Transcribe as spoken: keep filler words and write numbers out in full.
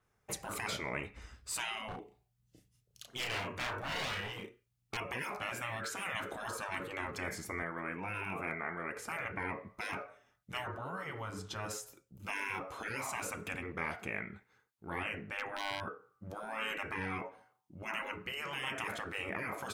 professionally. So, you know, they're really about this. They were excited. Of course, they're like, you know, dance is something I really love and I'm really excited about. But their worry was just the process of getting back in, right? They were worried about what it would be like after being out for